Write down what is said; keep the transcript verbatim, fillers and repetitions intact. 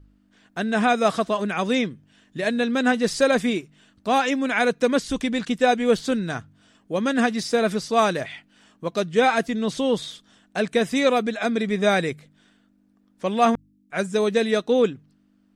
أن هذا خطأ عظيم، لأن المنهج السلفي قائم على التمسك بالكتاب والسنة ومنهج السلف الصالح، وقد جاءت النصوص الكثيرة بالأمر بذلك. فالله عز وجل يقول: